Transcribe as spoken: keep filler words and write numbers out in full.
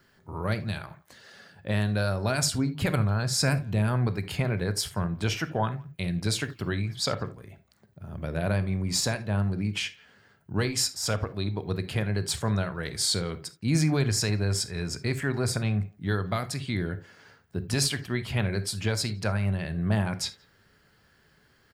right now. And uh, last week, Kevin and I sat down with the candidates from District one and District three separately. Uh, by that, I mean we sat down with each race separately, but with the candidates from that race. So the easy way to say this is, if you're listening, you're about to hear the District three candidates, Jesse, Diana, and Matt,